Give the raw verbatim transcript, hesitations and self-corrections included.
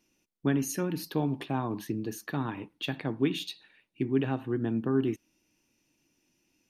When he saw the storm clouds in the sky, Jaka wished he would have remembered his